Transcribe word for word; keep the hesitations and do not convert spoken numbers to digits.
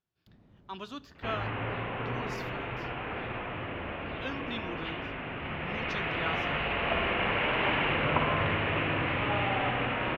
Am văzut că Duhul Sfânt, în primul rând, nu centrează